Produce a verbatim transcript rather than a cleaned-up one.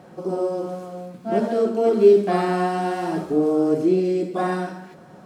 Matu kulipa, kulipa.